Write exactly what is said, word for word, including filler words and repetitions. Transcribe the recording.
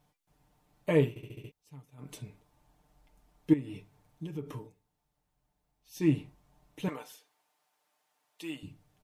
A. Southampton. B. Liverpool. C. Plymouth. D.